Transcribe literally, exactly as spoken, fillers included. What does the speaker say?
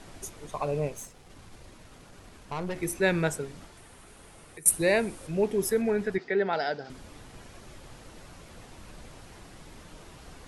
مش على ناس. عندك اسلام مثلا، اسلام موت وسم ان انت تتكلم على ادهم.